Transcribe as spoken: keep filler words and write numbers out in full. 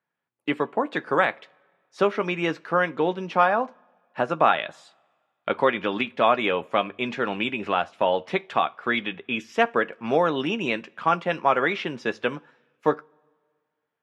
If reports are correct, social media's current golden child has a bias. According to leaked audio from internal meetings last fall, TikTok created a separate, more lenient content moderation system for